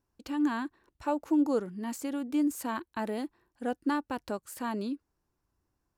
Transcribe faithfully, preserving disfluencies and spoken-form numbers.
बिथाङा फावखुंगुर नासीरुद्दीन शाह आरो रत्ना पाठक शाहनि